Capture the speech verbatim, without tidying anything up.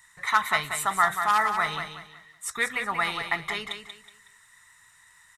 cafe somewhere far away, scribbling away and dating